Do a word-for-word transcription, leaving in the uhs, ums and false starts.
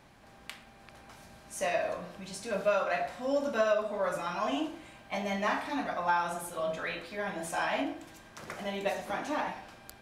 So we just do a bow, but I pull the bow horizontally, and then that kind of allows this little drape here on the side, and then you've got the front tie.